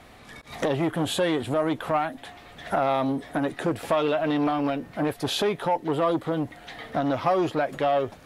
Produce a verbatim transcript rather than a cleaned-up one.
As you can see, it's very cracked, um, and it could fail at any moment, and if the seacock was open and the hose let go,